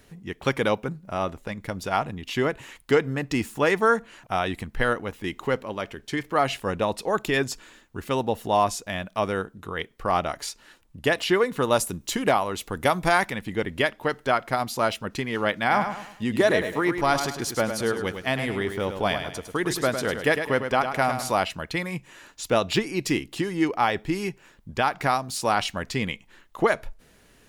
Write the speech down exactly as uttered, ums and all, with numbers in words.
You click it open, uh, the thing comes out and you chew it. Good minty flavor. Uh, you can pair it with the Quip electric toothbrush for adults or kids, refillable floss, and other great products. Get chewing for less than two dollars per gum pack. And if you go to getquip.com slash martini right now, you, you get, get a free, free plastic, plastic dispenser, dispenser with, with any refill, refill plan. That's a free dispenser at getquip.com slash martini, spelled G E T Q U I P dot com slash martini. Quip,